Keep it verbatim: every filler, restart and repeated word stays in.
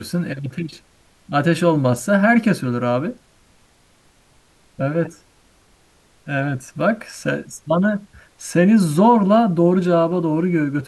E, ateş, ateş olmazsa herkes ölür abi. Evet. Evet. Bak sen, bana seni zorla doğru cevaba doğru gö-